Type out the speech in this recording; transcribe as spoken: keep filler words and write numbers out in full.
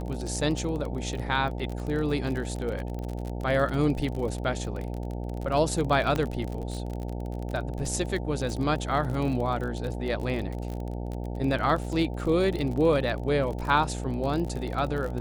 was essential that we should have it clearly understood, by our own people especially, but also by other peoples, that the Pacific was as much our home waters as the Atlantic, and that our fleet could and would at will pass from one to the other of the